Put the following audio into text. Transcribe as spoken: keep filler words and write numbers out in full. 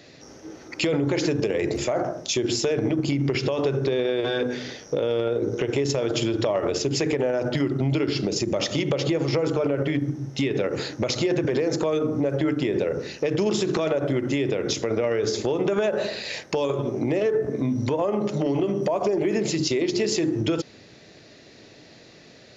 Kjo nuk është e drejtë, në fakt, që pse nuk i përshtatet kërkesave qytetarëve, sepse kena natyrë të ndryshme si bashki, bashkia Fusharës ka natyrë tjetër, bashkia e Belens ka natyrë tjetër, e Durrësit ka natyrë tjetër të shpërndarjes fondeve, po ne bën të mundëm pak të ngritim si çështje se do